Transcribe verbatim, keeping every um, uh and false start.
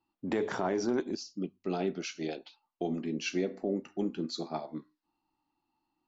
Der Kreisel ist mit Blei beschwert, um den Schwerpunkt unten zu haben.